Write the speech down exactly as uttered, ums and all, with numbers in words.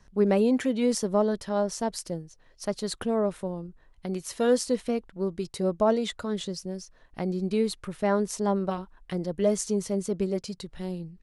We may introduce a volatile substance, such as chloroform, and its first effect will be to abolish consciousness and induce profound slumber and a blessed insensibility to pain.